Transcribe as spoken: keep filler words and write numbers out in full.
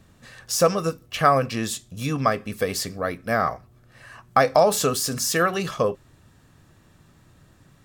some of the challenges you might be facing right now. I also sincerely hope